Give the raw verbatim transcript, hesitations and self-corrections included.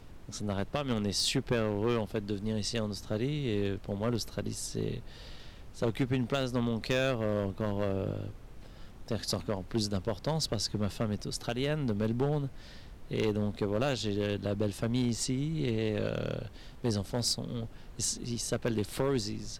Donc ça n'arrête pas, mais on est super heureux en fait de venir ici en Australie. Et pour moi, l'Australie, c'est, ça occupe une place dans mon cœur euh, encore, euh, peut-être que c'est encore plus d'importance parce que ma femme est australienne de Melbourne. Et donc euh, voilà, j'ai de la belle famille ici et euh, mes enfants sont, ils, ils s'appellent des Forsies.